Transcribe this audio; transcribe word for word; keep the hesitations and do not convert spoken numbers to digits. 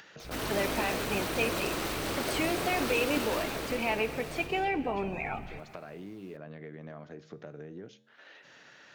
for their privacy and safety to choose their baby boy to have a particular bone marrow. Va a estar ahí y el año que viene vamos a disfrutar de ellos.